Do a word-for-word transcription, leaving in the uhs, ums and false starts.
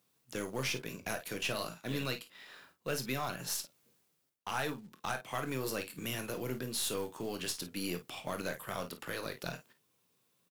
they're worshiping at Coachella. I mean, like, let's be honest. I, I, part of me was like, man, that would have been so cool just to be a part of that crowd to pray like that.